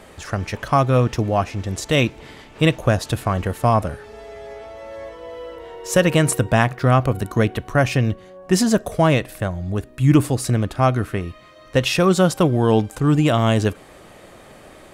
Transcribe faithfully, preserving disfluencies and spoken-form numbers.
from Chicago to Washington State in a quest to find her father. Set against the backdrop of the Great Depression, this is a quiet film with beautiful cinematography that shows us the world through the eyes of